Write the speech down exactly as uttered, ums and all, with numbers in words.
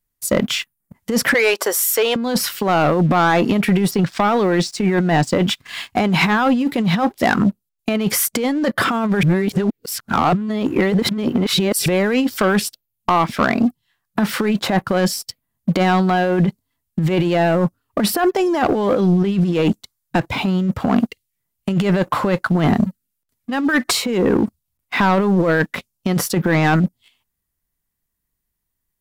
message. This creates a seamless flow by introducing followers to your message and how you can help them and extend the conversation on the very first offering, a free checklist, download, video, or something that will alleviate a pain point and give a quick win. Number two, how to work Instagram